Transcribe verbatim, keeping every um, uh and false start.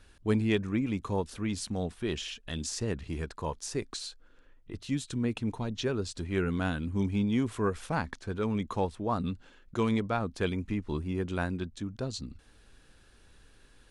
when he had really caught three small fish and said he had caught six. It used to make him quite jealous to hear a man whom he knew for a fact had only caught one going about telling people he had landed two dozen.